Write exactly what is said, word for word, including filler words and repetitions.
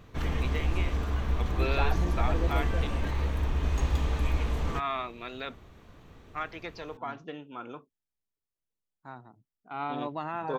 जाएंगे अब सात आठ दिन। हाँ मतलब, हाँ ठीक है चलो पाँच दिन मान लो। हाँ हाँ। आ, हम्म। वहाँ तो